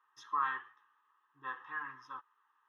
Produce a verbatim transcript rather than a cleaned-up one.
described the appearance of